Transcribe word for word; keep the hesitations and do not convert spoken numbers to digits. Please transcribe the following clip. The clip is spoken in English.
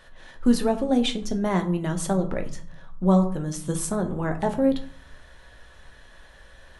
whose revelation to man we now celebrate. Welcome is the sun wherever it